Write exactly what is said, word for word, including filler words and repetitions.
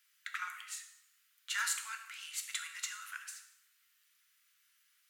Cloris, just one piece between the two of us.